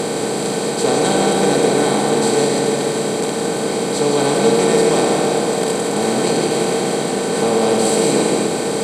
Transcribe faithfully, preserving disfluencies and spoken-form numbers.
So when I'm looking as well, I mean how I feel